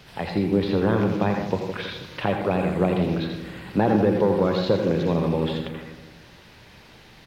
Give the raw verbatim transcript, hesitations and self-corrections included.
I see we're surrounded by books, typewriter writings. Madame de Beauvoir certainly is one of the most